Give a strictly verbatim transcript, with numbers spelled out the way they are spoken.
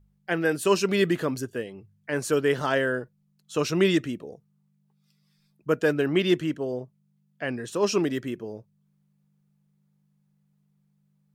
And then social media becomes a thing. And so they hire social media people. But then their media people and their social media people